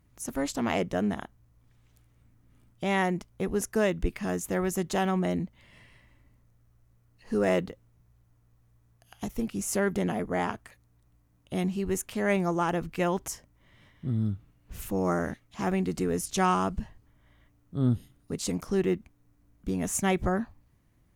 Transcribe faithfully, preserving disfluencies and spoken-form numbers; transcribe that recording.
It's the first time I had done that. And it was good because there was a gentleman who had, I think he served in Iraq, and he was carrying a lot of guilt mm. for having to do his job, mm. which included being a sniper.